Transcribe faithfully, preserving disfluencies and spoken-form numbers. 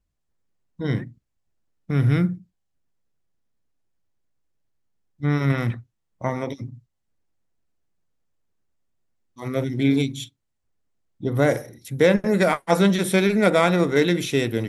Hı. Hı hı. Hı. Anladım. Anladım. İlginç. Ya ve ben de az önce söyledim ya galiba böyle bir şeye dönüş.